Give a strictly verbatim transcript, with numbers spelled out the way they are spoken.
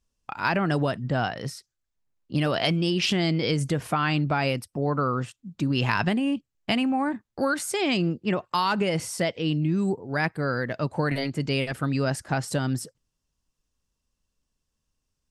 I don't know what does. You know, a nation is defined by its borders. Do we have any anymore? We're seeing, you know, August set a new record according to data from U S Customs.